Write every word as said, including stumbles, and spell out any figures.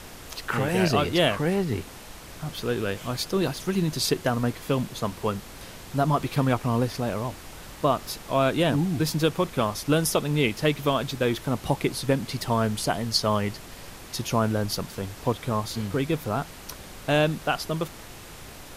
It's crazy. Uh, it's yeah. crazy. Absolutely. I still, I really need to sit down and make a film at some point. And that might be coming up on our list later on. But, uh, yeah, Ooh. listen to a podcast, learn something new, take advantage of those kind of pockets of empty time sat inside to try and learn something. Podcasts mm. are pretty good for that. Um, that's number